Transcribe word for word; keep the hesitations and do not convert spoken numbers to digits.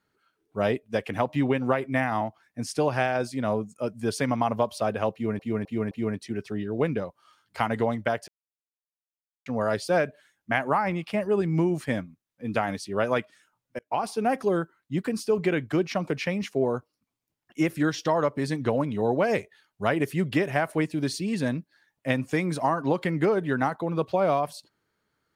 right? That can help you win right now and still has, you know, uh, the same amount of upside to help you in a you in a you in a you in a two to three year window. Kind of going back to where I said, Matt Ryan, you can't really move him in Dynasty, right? Like Austin Eckler, you can still get a good chunk of change for if your startup isn't going your way, right? If you get halfway through the season and things aren't looking good, you're not going to the playoffs,